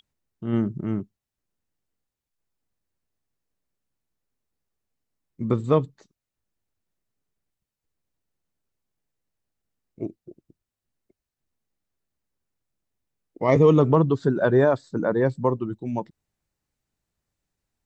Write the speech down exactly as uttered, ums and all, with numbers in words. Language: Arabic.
امم امم بالظبط. و- وعايز اقول لك برضو في الارياف، في الارياف برضو بيكون